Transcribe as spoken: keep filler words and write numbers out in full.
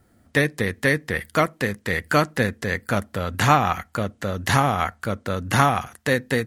Tete, tete, katete, katete, katadha, katadha, katadha, tete,